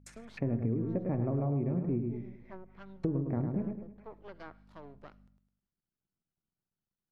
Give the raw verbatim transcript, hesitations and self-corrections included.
hay là kiểu xếp hàng lâu lâu gì đó thì tôi vẫn cảm thấy